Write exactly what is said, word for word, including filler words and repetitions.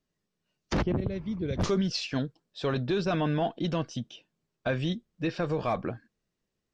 Quel est l'avis de la commission sur les deux amendements identiques ? Avis défavorable.